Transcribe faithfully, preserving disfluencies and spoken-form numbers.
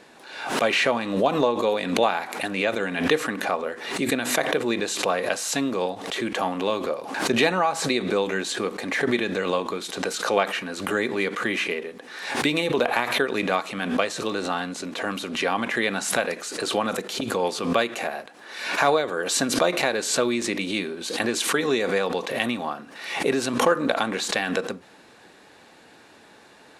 By showing one logo in black and the other in a different color, you can effectively display a single two-toned logo. The generosity of builders who have contributed their logos to this collection is greatly appreciated. Being able to accurately document bicycle designs in terms of geometry and aesthetics is one of the key goals of BikeCAD. However, since BikeCAD is so easy to use and is freely available to anyone, it is important to understand that the